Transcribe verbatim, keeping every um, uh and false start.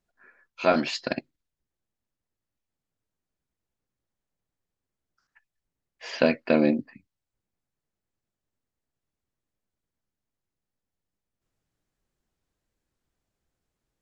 Rammstein. Exactamente.